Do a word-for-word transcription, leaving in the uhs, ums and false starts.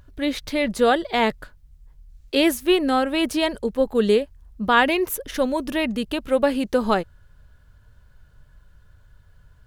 পৃষ্ঠের জল এক। এসভি নরওয়েজিয়ান উপকূলে বারেন্টস সমুদ্রের দিকে প্রবাহিত হয়।